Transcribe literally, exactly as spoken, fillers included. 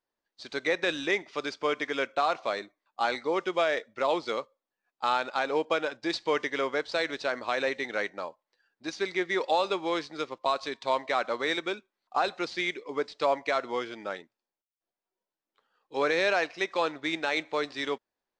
So to get the link for this particular tar file, I'll go to my browser and I'll open this particular website which I'm highlighting right now. This will give you all the versions of Apache Tomcat available. I'll proceed with Tomcat version nine. Over here I'll click on v nine point zero